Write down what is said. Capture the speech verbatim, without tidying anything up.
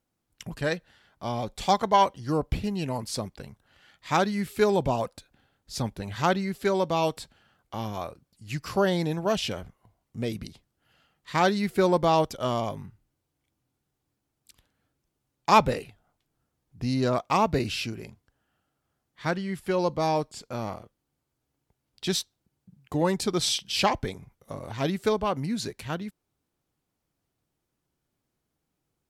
Okay. Uh, talk about your opinion on something. How do you feel about something? How do you feel about uh, Ukraine and Russia? Maybe. How do you feel about um, Abe, the uh, Abe shooting? How do you feel about uh, just going to the sh- shopping? Uh, how do you feel about music? How do you